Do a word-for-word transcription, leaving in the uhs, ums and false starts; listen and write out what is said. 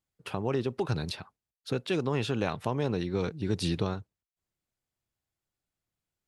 传播力就不可能强，所以这个东西是两方面的一个一个极端。